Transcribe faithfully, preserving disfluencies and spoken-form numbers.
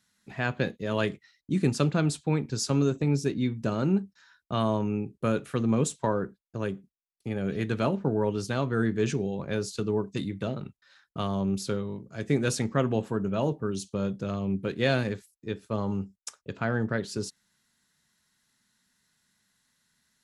happen. Yeah, like you can sometimes point to some of the things that you've done, um, but for the most part, like, you know, a developer world is now very visual as to the work that you've done. Um, so I think that's incredible for developers, but um, but yeah, if if um, if hiring practices